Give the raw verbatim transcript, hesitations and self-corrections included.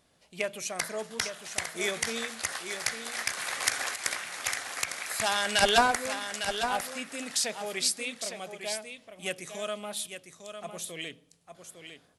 για τους ανθρώπους, για τους ανθρώπους οι οποίοι, οι οποίοι θα αναλάβουν, θα αναλάβουν αυτή την ξεχωριστή, αυτή την ξεχωριστή πραγματικά, πραγματικά για τη χώρα μας, για τη χώρα αποστολή. αποστολή.